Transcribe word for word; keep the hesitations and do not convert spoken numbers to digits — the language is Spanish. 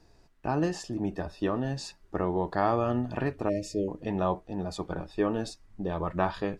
Tales limitaciones provocaban retraso en, la, en las operaciones de abordaje